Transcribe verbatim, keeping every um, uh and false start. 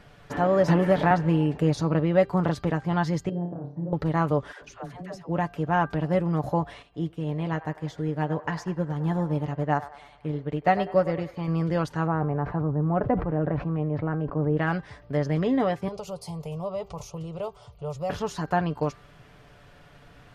El estado de salud de Rushdie, que sobrevive con respiración asistida, operado. Su agente asegura que va a perder un ojo y que en el ataque su hígado ha sido dañado de gravedad. El británico de origen indio estaba amenazado de muerte por el régimen islámico de Irán desde mil novecientos ochenta y nueve por su libro Los versos satánicos.